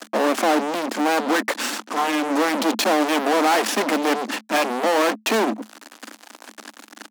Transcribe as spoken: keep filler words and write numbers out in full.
or if I meet Lambrick, I am going to tell him what I think of him, and more too.